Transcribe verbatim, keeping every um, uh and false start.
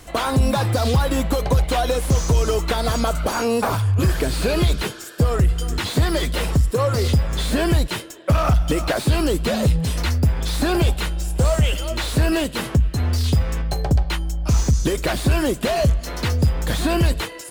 Banga tamwali koko twale sokolo kana mabanga. Lika shimiki story, shimiki story, shimiki. Lika shimiki, shimiki story, shimiki. Lika shimiki, shimiki.